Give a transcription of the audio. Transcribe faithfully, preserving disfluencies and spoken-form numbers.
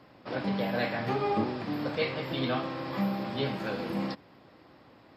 เราจะแกะอะไรกันประเทศให้ฟรีเนาะเยี่ยมเลย